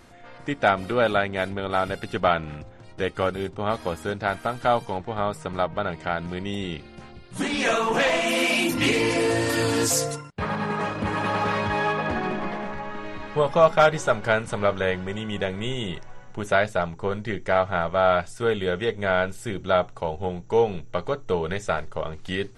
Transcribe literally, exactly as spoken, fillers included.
ติดตามด้วยรายงานเมืองลาวในปัจจุบันแต่ก่อนอื่นพวกเราขอเชิญทานฟังข่าวของพวกเราสำหรับวันอังคารมื้อนี้ วี โอ เอ News หัวข้อข่าวที่สำคัญสำหรับแรงมื้อนี้มีดังนี้ผู้ชายสามคนถูกกล่าวหาว่าช่วยเหลือเวียกงานสืบลับของฮ่องกงปรากฏโตในศาลของอังกฤษ